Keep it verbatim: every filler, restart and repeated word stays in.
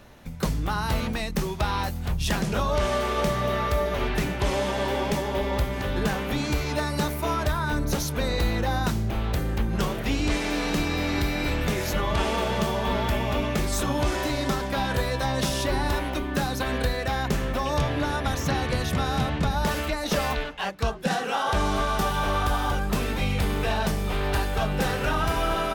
Com mai m'he trobat, ja no tinc por. La vida allà fora ens espera, no diguis no. Sortim al carrer, deixem dubtes enrere, com la mà segueix-me perquè jo a cop de roc